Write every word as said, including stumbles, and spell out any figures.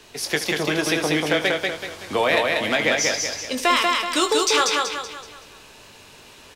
Is fifty-two hundred signal new traffic? Go ahead, you might guess. In fact, Google tells...